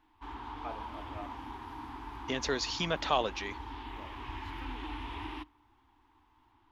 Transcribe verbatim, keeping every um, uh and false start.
I don't, I don't know. The answer is hematology.